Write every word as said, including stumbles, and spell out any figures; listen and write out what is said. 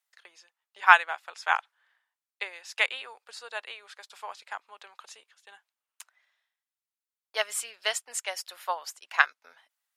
krise. De har det i hvert fald svært. Øh, skal E U, betyder det, at E U skal stå forrest i kampen mod demokrati, Christina? Jeg vil sige, at Vesten skal stå forrest i kampen.